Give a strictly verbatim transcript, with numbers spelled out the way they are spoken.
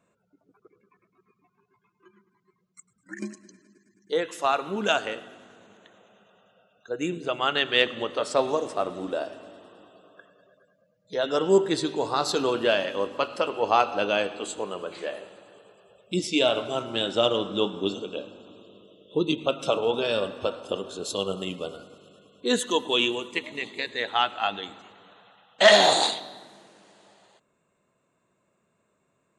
एक फार्मूला है, कदीम ज़माने में एक मुतसव्वर फार्मूला है कि अगर वो किसी को हासिल हो जाए और पत्थर को हाथ लगाए तो सोना बच जाए। इसी अरमान में हज़ारों लोग गुजर गए, खुद ही पत्थर हो गए और पत्थर से सोना नहीं बना। इसको कोई वो तिकने कहते हाथ आ गई थी।